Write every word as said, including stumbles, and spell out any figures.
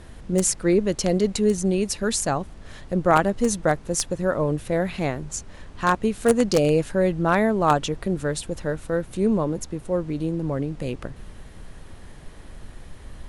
Miss Greeb attended to his needs herself, and brought up his breakfast with her own fair hands, happy for the day if her admired lodger conversed with her for a few moments before reading the morning paper.